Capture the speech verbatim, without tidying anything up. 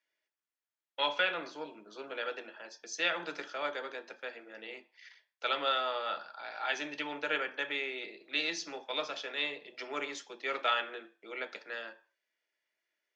هو فعلا ظلم ظلم لعماد النحاس، بس هي عقدة الخواجة بقى، انت فاهم يعني ايه؟ طالما عايزين نجيبوا مدرب اجنبي ليه اسمه وخلاص، عشان ايه الجمهور يسكت يرضى عننا، يقول لك احنا